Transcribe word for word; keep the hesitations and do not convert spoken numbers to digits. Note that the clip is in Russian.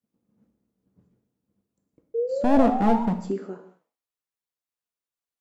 сорок альфа тихо.